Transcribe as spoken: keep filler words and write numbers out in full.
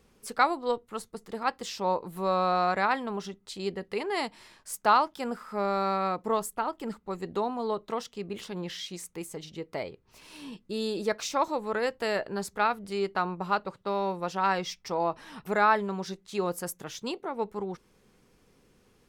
Цікаво було проспостерігати, що в реальному житті дитини сталкінг, про сталкінг повідомило трошки більше, ніж шість тисяч дітей. І якщо говорити, насправді, там багато хто вважає, що в реальному житті оце страшні правопорушення,